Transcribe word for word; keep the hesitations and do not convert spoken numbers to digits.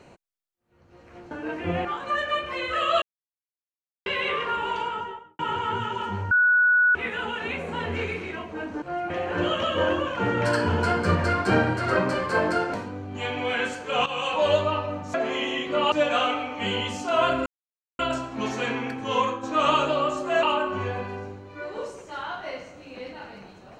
¿Tú sabes quién ha venido?